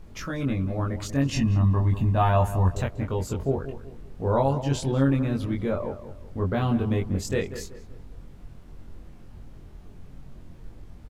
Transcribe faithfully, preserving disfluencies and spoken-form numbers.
training or an extension number we can dial for technical support. We're all just learning as we go. We're bound to make mistakes.